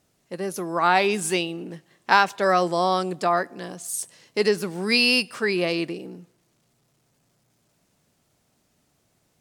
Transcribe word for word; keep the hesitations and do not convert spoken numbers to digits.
It is rising after a long darkness. It is recreating.